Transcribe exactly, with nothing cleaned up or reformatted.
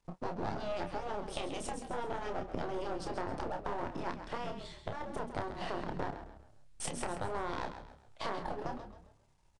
แบบว่าเอออยากให้เราเขียน เอส เอส อาร์ มาแบบอะไรอย่างนี้ใช่ไหมแต่ว่าเราอยากให้เริ่มจากการหาแบบศึกษาตลาดหาคน